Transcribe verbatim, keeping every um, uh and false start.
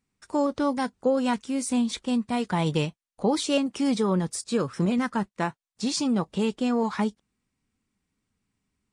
高等学校野球選手権大会で甲子園球場の土を踏めなかった自身の経験を背景。